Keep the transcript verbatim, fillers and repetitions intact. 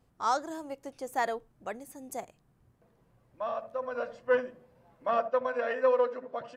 ఆగ్రహం వ్యక్తం చేశారు బండి సంజయ్. మా అత్తమ్మ చచ్చిపోయింది, మా అత్తమ్మది ఐదవ రోజు పక్షి